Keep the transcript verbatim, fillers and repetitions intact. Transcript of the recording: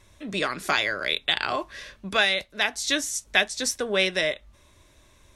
be on fire right now. But that's just, that's just the way that